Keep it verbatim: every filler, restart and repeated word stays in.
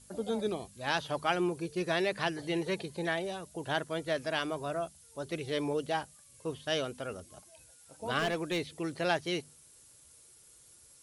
सकाल मु किसी खाने खाद्य जिनस किसी ना कुठार पंचायत आम घर पचरी से मौजा खूब साई अंतर्गत गाँव में गोटे स्कूल था से